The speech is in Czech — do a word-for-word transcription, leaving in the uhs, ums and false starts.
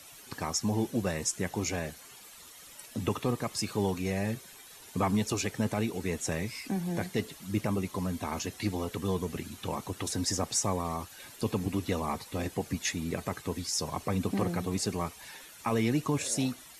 odkaz mohl uvést, jakože doktorka psychologie vám něco řekne tady o věcech, mm-hmm. tak teď by tam byly komentáře, ty vole, to bylo dobrý, to jako to jsem si zapsala, toto budu dělat, to je popičí a tak to víš co. A paní doktorka mm. to vysvětla. Ale jelikož si